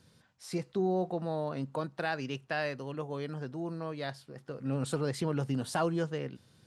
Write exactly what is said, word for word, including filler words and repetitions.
sí estuvo como en contra directa de todos los gobiernos de turno, ya esto, nosotros decimos los dinosaurios del,